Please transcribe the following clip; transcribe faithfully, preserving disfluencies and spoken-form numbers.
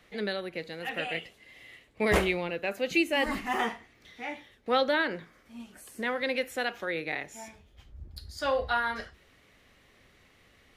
In the middle of the kitchen. That's okay. Perfect. Where do you want it? That's what she said. Okay. Well done. Thanks. Now we're going to get set up for you guys. Okay. So, um...